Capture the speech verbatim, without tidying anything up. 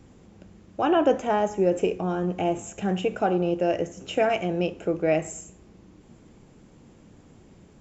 one of the tasks we will take on as country coordinator is to try and make progress